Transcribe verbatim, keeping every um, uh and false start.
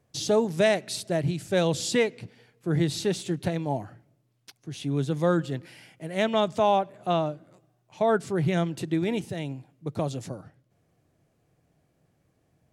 so vexed that he fell sick for his sister Tamar, for she was a virgin. And Amnon thought uh, hard for him to do anything because of her.